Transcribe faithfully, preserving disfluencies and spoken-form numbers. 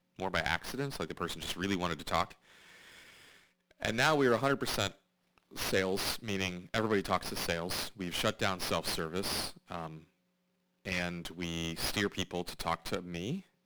more by accident, so like the person just really wanted to talk. And now we are one hundred percent sales, meaning everybody talks to sales. We've shut down self-service, um, and we steer people to talk to me